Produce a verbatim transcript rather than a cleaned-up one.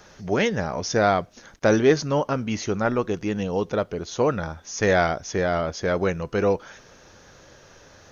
buena. O sea, tal vez no ambicionar lo que tiene otra persona sea, sea, sea bueno, pero